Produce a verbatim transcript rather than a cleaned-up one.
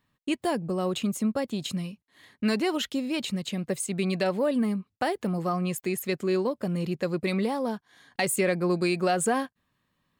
и так была очень симпатичной. Но девушки вечно чем-то в себе недовольны, поэтому волнистые светлые локоны Рита выпрямляла, а серо-голубые глаза